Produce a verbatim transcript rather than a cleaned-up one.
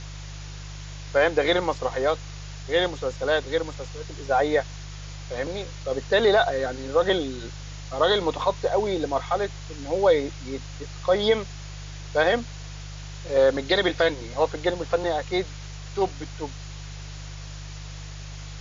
فاهم؟ ده غير المسرحيات، غير المسلسلات، غير المسلسلات الاذاعيه، فاهمني؟ فبالتالي لا يعني الراجل راجل متخطي قوي لمرحله ان هو ي- يتقيم، فاهم؟ آه، من الجانب الفني، هو في الجانب الفني اكيد توب التوب.